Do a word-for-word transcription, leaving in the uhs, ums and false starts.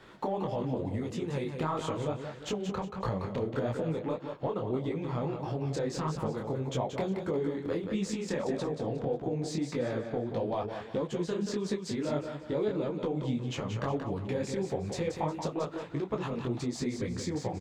乾旱無雨嘅天氣，加上咧中級強度嘅風力咧，可能會影響控制山火嘅工作。根據 A B C 即係澳洲廣播公司嘅報導啊，有最新消息指咧，有一輛到現場救援嘅消防車翻側啦，亦都不幸導致四名消防